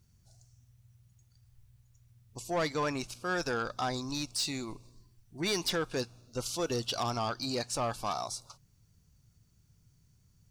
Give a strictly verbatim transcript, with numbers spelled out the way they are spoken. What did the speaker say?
Before I go any further, I need to reinterpret the footage on our E X R files.